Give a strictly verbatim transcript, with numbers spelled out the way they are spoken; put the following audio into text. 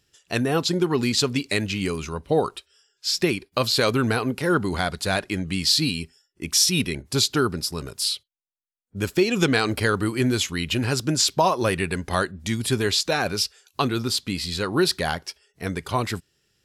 announcing the release of the N G O's report, State of Southern Mountain Caribou Habitat in B C Exceeding Disturbance Limits. The fate of the mountain caribou in this region has been spotlighted in part due to their status under the Species at Risk Act and the controversy